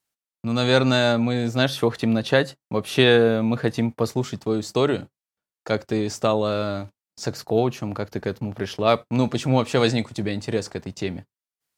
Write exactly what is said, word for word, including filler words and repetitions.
Ну, наверное, мы, знаешь, с чего хотим начать? Вообще, мы хотим послушать твою историю, как ты стала секс-коучем, как ты к этому пришла. Ну, почему вообще возник у тебя интерес к этой теме?